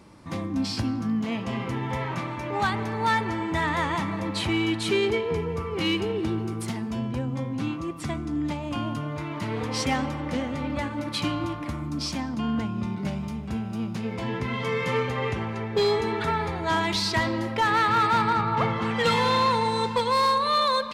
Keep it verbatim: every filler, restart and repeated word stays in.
安心嘞，弯弯难，曲曲一层又一层嘞，小哥要去看小妹嘞，不怕山高。